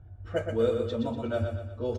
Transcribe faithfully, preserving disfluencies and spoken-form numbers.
prep work, which I'm not going to go